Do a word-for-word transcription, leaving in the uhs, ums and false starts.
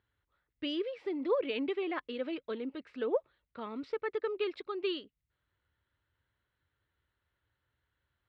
PV Sindhu రెండువేల ఇరవై ఒలింపిక్స్లో కాంస్య పతకం గెలుచుకుంది.